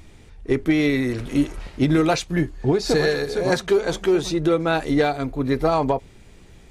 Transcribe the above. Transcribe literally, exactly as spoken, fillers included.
Et puis, il, il ne lâche plus. Oui, c'est vrai. Est-ce que, est-ce que si demain il y a un coup d'État, on va